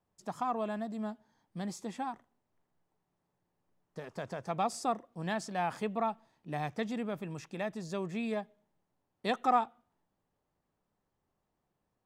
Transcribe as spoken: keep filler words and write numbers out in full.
استخار ولا ندم من استشار. تبصر أناس لها خبرة لها تجربة في المشكلات الزوجية، اقرأ